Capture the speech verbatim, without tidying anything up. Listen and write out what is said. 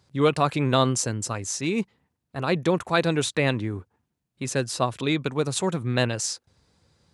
You are talking nonsense, I see, and I don't quite understand you, he said softly, but with a sort of menace.